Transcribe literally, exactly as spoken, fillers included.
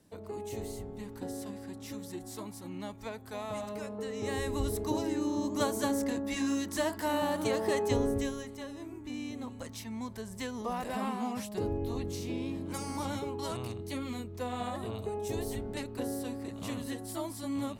Кручу себе косой, хочу взять солнце на прокат. Ведь когда я его скую, глаза скопируют закат. Я хотел сделать ар энд би, но почему-то сделал потому что тучи на моем блоке темнота. Я кручу себе косой, хочу взять солнце на